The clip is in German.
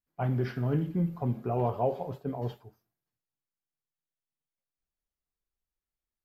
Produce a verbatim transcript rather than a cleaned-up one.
Beim Beschleunigen kommt blauer Rauch aus dem Auspuff.